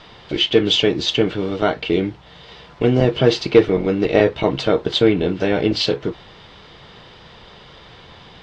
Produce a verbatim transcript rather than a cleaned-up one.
which demonstrate the strength of a vacuum. When they are placed together and when the air pumped out between them, they are inseparable.